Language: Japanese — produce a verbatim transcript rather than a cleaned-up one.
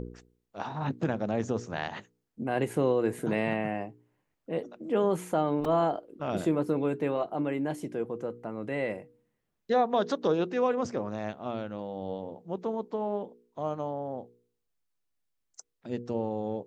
ああってなんかなりそうですね。なりそうですね。え、りょうさんは週末はい。のご予定はあまりなしということだったので、いや、まあちょっと予定はありますけどね。あの、もともと、あの、えっと、